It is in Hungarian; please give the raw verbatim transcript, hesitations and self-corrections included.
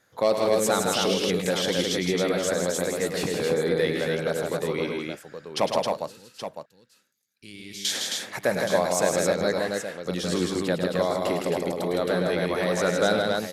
hogy számos önkéntes segítségével megszerveztek egy ideiglenes befogadói csapatot. És hát ennek a szervezetnek, vagyis az Új Kutyátnak a két alapítója vendégem a helyzetben.